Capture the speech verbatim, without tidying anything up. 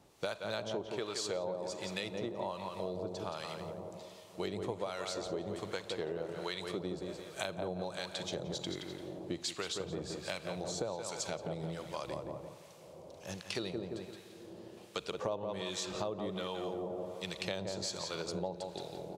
That natural killer cell is innately on all the time, waiting for viruses, waiting for bacteria, waiting for these abnormal antigens to be expressed on these abnormal cells that's happening in your body, and killing it. But the problem is, how do you know in a cancer cell that has multiple